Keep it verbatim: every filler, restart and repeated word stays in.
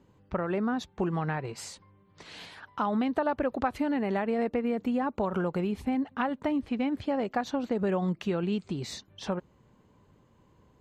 problemas pulmonares. Aumenta la preocupación en el área de pediatría por lo que dicen alta incidencia de casos de bronquiolitis, sobre